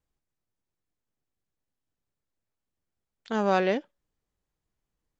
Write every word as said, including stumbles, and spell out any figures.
Ah, vale.